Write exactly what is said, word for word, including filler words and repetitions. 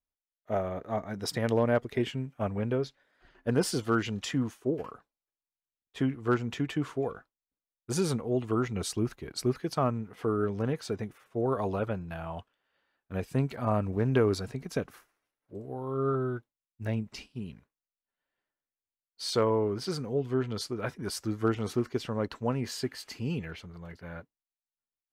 uh, uh, the standalone application on Windows, and this is version two point four, two version two point two point four. This is an old version of SleuthKit. SleuthKit's on for Linux, I think four point eleven now, and I think on Windows, I think it's at four point nineteen. So this is an old version of Sleuth. I think this version of SleuthKit's from like twenty sixteen or something like that.